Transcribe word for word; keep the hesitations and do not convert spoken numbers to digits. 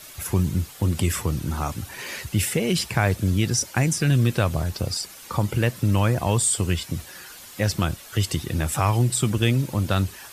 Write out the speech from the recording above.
gefunden und gefunden haben. Die Fähigkeiten jedes einzelnen Mitarbeiters komplett neu auszurichten, erstmal richtig in Erfahrung zu bringen und dann